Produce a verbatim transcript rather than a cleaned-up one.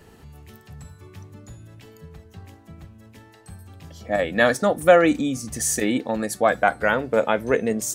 Okay, now it's not very easy to see on this white background, but I've written in